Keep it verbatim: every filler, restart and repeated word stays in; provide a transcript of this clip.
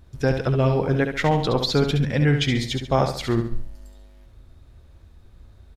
that allow electrons of certain energies to pass through.